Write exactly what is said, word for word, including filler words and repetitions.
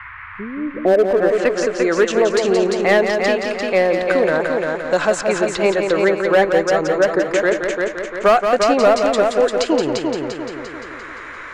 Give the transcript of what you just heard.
Added to the six of the original team, and Deke and Kuna, the Huskies obtained at the rink records on the record trip, brought the team up to fourteen.